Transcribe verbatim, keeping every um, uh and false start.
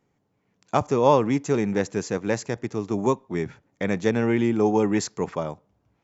After all, retail investors have less capital to work with and a generally lower risk profile.